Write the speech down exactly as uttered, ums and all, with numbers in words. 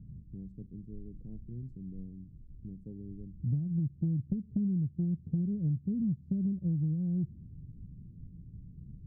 you know, step into it with confidence and um, you know, felt really good. Bradley scored fifteen in the fourth quarter and thirty-seven overall.